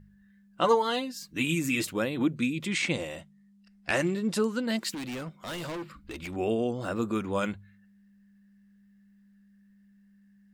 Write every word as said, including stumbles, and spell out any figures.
Otherwise, the easiest way would be to share. And until the next video, I hope that you all have a good one.